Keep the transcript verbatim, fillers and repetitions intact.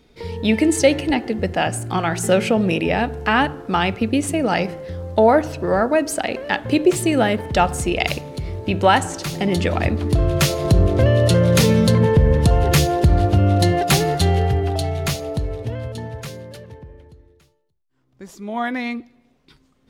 You can stay connected with us on our social media at My P P C Life or through our website at p p c life dot c a. Be blessed and enjoy. This morning,